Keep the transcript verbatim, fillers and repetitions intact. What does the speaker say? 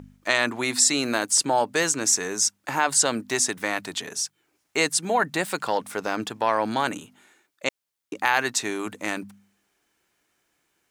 And we've seen that small businesses have some disadvantages. It's more difficult for them to borrow money. And the attitude and